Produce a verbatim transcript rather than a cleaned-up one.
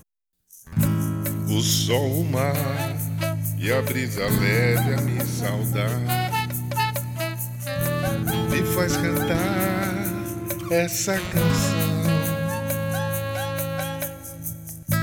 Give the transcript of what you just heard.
O sol, o mar e a brisa leve a me saudar me faz cantar essa canção.